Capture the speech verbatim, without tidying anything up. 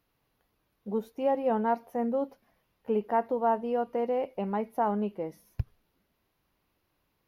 Guztiari onartzen dut klikatu badiot ere emaitza onik ez.